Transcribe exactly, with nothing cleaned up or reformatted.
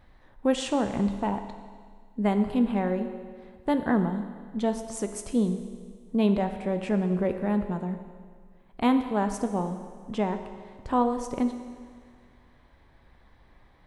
was short and fat. Then came Harry, then Irma, just sixteen, named after a German great-grandmother, and last of all, Jack, tallest and